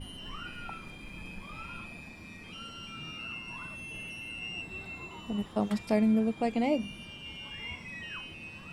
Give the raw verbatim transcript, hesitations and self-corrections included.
And it's almost starting to look like an egg.